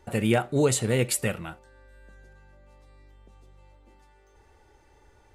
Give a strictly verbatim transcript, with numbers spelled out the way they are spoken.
batería U S B externa.